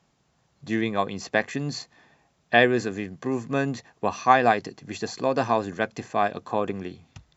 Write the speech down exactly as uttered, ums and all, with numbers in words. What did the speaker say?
during our inspections, areas of improvement were highlighted which the slaughterhouse rectified accordingly